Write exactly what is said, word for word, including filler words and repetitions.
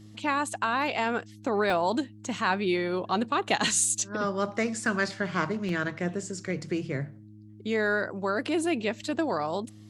Cast. I am thrilled to have you on the podcast. Oh, well, thanks so much for having me, Annika. This is great to be here. Your work is a gift to the world.